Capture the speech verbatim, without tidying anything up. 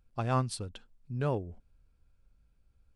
I answered, "No."